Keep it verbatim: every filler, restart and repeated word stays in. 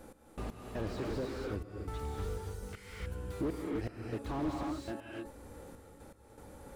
and a success with Thomas and